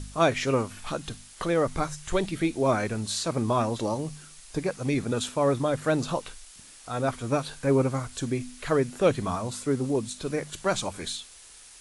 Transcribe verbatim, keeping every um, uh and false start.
I should have had to clear a path twenty feet wide and seven miles long to get them even as far as my friend's hut, and after that they would have had to be carried thirty miles through the woods to the express office.